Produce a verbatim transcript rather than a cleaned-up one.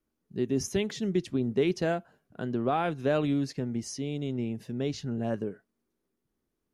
The distinction between data and derived values can be seen in the information ladder.